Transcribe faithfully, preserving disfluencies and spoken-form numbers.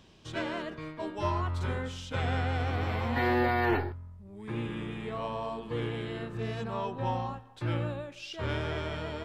Shed, a watershed. We all live in a watershed.